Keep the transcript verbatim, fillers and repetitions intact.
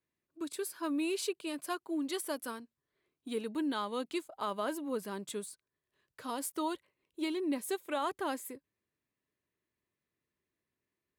بہٕ چھس ہمیشہٕ کینژھا كوٗنجس اژان ییٚلہ بہٕ ناوٲقف آوازٕ بوزان چھس، خاص طور ییٚلہ نیصف راتھ آسہ۔